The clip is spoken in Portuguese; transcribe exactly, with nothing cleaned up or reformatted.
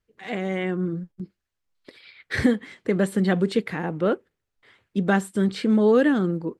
É, tem bastante jabuticaba e bastante morango.